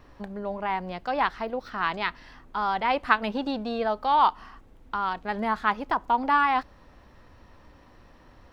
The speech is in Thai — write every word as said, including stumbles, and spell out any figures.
โรงแรมเนี่ยก็อยากให้ลูกค้าเนี่ยได้พักในที่ดีๆแล้วก็ในราคาที่จับต้องได้